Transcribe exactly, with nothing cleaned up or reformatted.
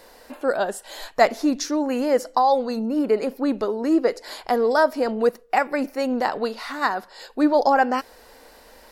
for us, that he truly is all we need. And if we believe it and love him with everything that we have, we will automatically